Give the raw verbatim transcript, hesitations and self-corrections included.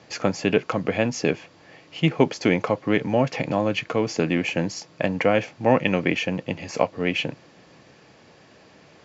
is considered comprehensive, he hopes to incorporate more technological solutions and drive more innovation in his operation.